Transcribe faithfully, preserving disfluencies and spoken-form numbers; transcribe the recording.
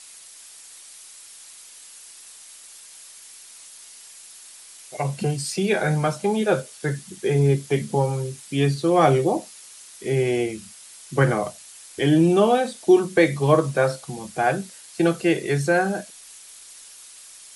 Ok, sí, además que mira, te, eh, te confieso algo. eh, bueno, él no es culpe gordas como tal, sino que esa